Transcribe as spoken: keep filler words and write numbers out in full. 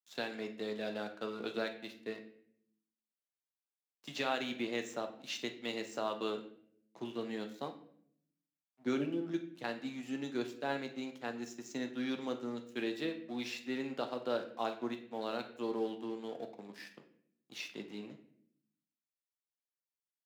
sosyal medya ile alakalı özellikle işte ticari bir hesap, işletme hesabı kullanıyorsan görünürlük, kendi yüzünü göstermediğin, kendi sesini duyurmadığın sürece bu işlerin daha da algoritma olarak zor olduğunu okumuştum, işlediğini.